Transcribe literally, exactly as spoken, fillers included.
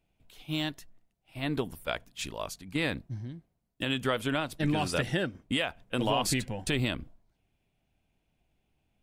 can't handle the fact that she lost again. Mm-hmm. And it drives her nuts. And lost to him. Yeah, and lost people. to him.